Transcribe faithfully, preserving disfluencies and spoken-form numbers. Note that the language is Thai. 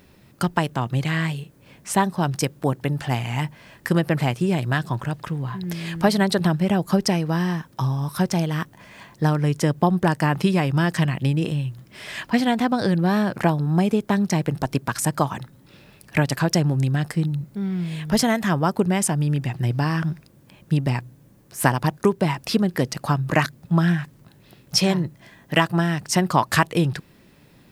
ก็ไปต่อไม่ได้สร้างความเจ็บปวดเป็นแผลคือมันเป็นแผลที่ใหญ่มากของครอบครัวเพราะฉะนั้นจนทำให้เราเข้าใจว่าอ๋อเข้าใจละเราเลยเจอป้อมปราการที่ใหญ่มากขนาดนี้นี่เองเพราะฉะนั้นถ้าบังเอิญว่าเราไม่ได้ตั้งใจเป็นปฏิปักษ์ซะก่อนเราจะเข้าใจมุมนี้มากขึ้นเพราะฉะนั้นถามว่าคุณแม่สามีมีแบบไหนบ้างมีแบบสารพัดรูปแบบที่มันเกิดจากความรักมากเช่นรักมากฉันขอคัดเอง